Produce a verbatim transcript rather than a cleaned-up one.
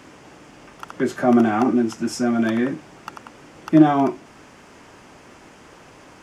is coming out and it's disseminated. You know,